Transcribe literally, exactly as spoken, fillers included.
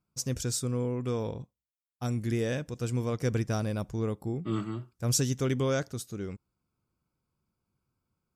vlastně přesunul do Anglie, potažmo Velké Británie na půl roku. Mm-hmm. Tam se ti to líbilo jak to studium?